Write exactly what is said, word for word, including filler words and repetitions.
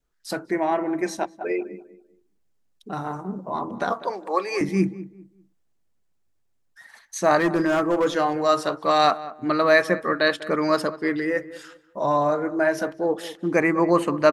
शक्तिमान बन के सारे। हाँ हाँ, बताओ तुम बोलिए जी। सारी दुनिया को बचाऊंगा सबका, मतलब ऐसे प्रोटेस्ट करूंगा सबके लिए। और मैं सबको, गरीबों को सुविधा